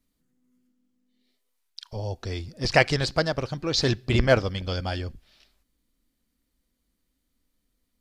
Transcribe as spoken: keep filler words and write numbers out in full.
Ok. Es que aquí en España, por ejemplo, es el primer domingo de mayo.